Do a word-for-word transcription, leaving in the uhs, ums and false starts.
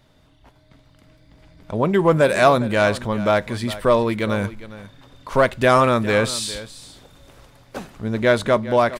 I wonder when that Alan guy's coming back, because he's probably gonna crack down on this. I mean, the guy's got black